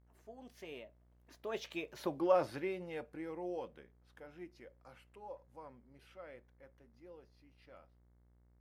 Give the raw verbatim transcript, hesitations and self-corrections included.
функции с точки с угла зрения природы. Скажите, а что вам мешает это делать сейчас?